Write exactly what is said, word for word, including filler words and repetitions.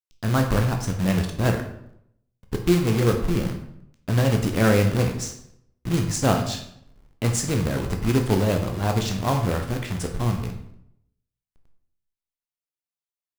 I might perhaps have managed better. But being a European, a man of the Aryan race, being such, and sitting there with the beautiful Layla lavishing all her affections upon me,